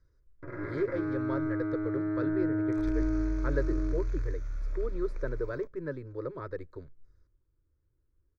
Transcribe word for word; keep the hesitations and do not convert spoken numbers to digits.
ஏஐஎம்மால் நடத்தப்படும் பல்வேறு நிகழ்ச்சிகள் அல்லது போட்டிகளை ஸ்பூன் நியூஸ் தனது வலைப்பின்னலின் மூலம் ஆதரிக்கும்.